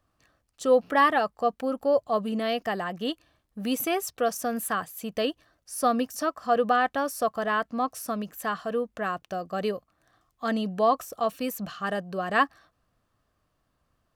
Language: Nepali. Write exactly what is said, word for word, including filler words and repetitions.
चोपडा र कपुरको अभिनयका लागि विशेष प्रशंसासितै समीक्षकहरूबाट सकारात्मक समीक्षाहरू प्राप्त गऱ्यो अनि बक्स अफिस भारतद्वारा